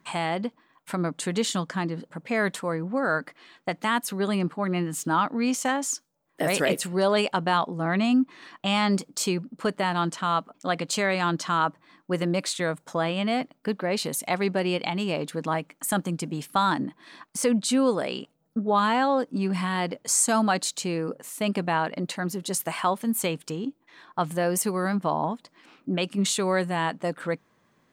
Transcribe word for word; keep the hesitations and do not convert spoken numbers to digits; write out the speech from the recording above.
head from a traditional kind of preparatory work, that that's really important. And it's not recess. That's right? right. It's really about learning, and to put that on top, like a cherry on top, with a mixture of play in it. Good gracious, everybody at any age would like something to be fun. So Julie, while you had so much to think about in terms of just the health and safety of those who were involved, making sure that the curriculum